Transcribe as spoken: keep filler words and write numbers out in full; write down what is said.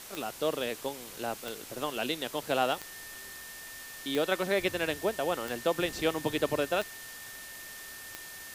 la torre con la, perdón, la línea congelada. Y otra cosa que hay que tener en cuenta, bueno, en el top lane Sion un poquito por detrás.